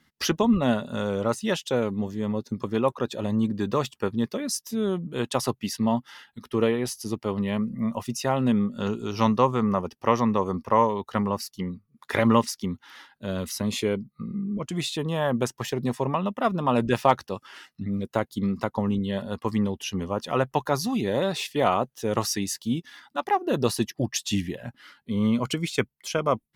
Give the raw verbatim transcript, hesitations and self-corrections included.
Przypomnę raz jeszcze, mówiłem o tym powielokroć, ale nigdy dość pewnie, to jest czasopismo, które jest zupełnie oficjalnym, rządowym, nawet prorządowym, prokremlowskim, kremlowskim w sensie oczywiście nie bezpośrednio formalno-prawnym, ale de facto takim, taką linię powinno utrzymywać, ale pokazuje świat rosyjski naprawdę dosyć uczciwie i oczywiście trzeba